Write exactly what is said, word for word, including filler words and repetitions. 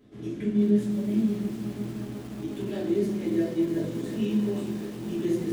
Y tú vives con ellos. Y tú la ves que ella tiene a tus hijos y ves que